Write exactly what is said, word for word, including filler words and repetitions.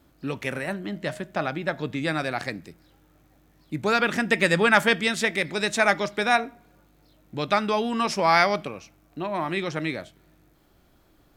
lo que realmente afecta a la vida cotidiana de la gente. Y puede haber gente que de buena fe piense que puede echar a Cospedal votando a unos o a otros. No, amigos y amigas.